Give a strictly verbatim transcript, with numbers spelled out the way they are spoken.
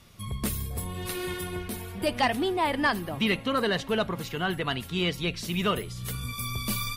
De Carmina Hernando, directora de la Escuela Profesional de Maniquíes y Exhibidores.